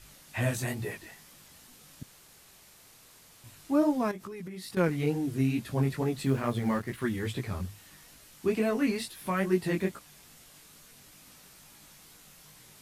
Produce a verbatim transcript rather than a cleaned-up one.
has ended. We'll likely be studying the twenty twenty-two housing market for years to come. We can at least finally take a